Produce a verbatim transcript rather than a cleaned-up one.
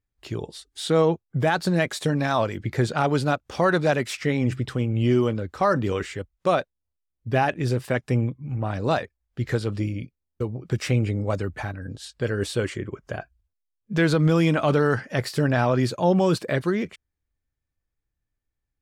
molecules. So that's an externality because I was not part of that exchange between you and the car dealership, but that is affecting my life because of the, the, the changing weather patterns that are associated with that. There's a million other externalities. Almost every